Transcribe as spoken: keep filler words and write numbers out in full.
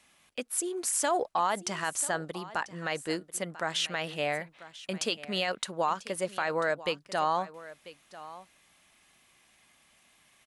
It seemed so odd to have somebody button my boots and brush my hair and take me out to walk as if I were a big doll.